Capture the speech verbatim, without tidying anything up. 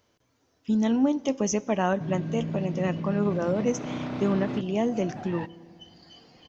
Finalmente fue separado del plantel para entrenar con los jugadores de una filial del club.